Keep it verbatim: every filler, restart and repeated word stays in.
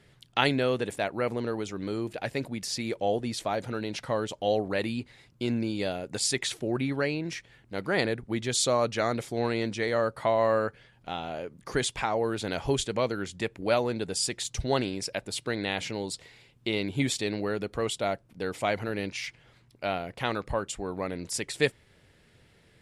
I know that if that rev limiter was removed, I think we'd see all these five hundred inch cars already in the uh, the six forty range. Now, granted, we just saw John DeFlorian, J R Carr, uh, Chris Powers, and a host of others dip well into the six twenties at the Spring Nationals in Houston, where the Pro Stock, their five hundred inch uh, counterparts were running six fifty.